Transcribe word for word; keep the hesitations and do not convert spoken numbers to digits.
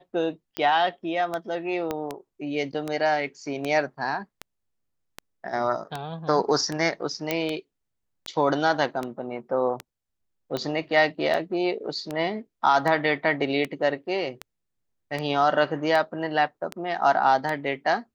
तो क्या किया मतलब कि वो ये जो मेरा एक सीनियर था, अ, हाँ तो हाँ। उसने उसने छोड़ना था कंपनी। तो उसने क्या किया कि उसने आधा डेटा डिलीट करके कहीं और रख दिया अपने लैपटॉप में, और आधा डेटा